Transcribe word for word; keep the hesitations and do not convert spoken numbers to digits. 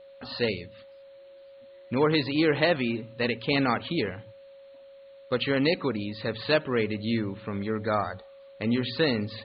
save, nor his ear heavy that it cannot hear. But your iniquities have separated you from your God, and your sins